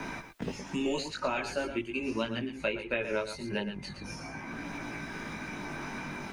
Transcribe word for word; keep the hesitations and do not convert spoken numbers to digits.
Most cards are between one and five paragraphs in length.